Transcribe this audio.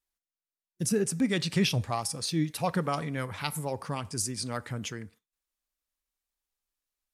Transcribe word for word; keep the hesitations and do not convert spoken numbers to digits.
It's a, it's a big educational process. You talk about, you know, half of all chronic disease in our country